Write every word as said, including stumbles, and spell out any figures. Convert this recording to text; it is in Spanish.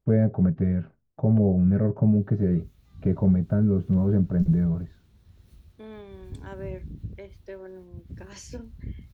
pueden cometer como un error común que se que cometan los nuevos emprendedores? Mm, a ver, este, bueno, en mi caso,